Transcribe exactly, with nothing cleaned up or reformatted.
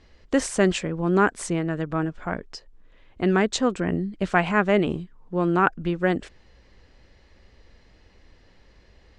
This century will not see another Bonaparte, and my children, if I have any, will not be rent